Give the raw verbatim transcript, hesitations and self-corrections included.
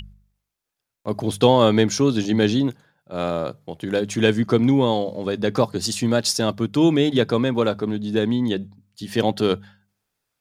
Ah, Constant, heu, même chose, j'imagine. Heu, bon, tu l'as tu l'as vu comme nous, hein, on on va être d'accord que six huit matchs, c'est un peu tôt, mais il y a quand même, voilà, comme le dit Damien, il y a différentes, heu